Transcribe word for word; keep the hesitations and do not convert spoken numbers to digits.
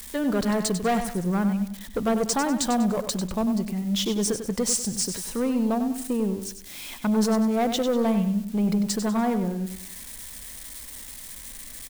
Soon got out of breath with running, but by the time Tom got to the pond again, she was at the distance of three long fields and was on the edge of a lane leading to the high road.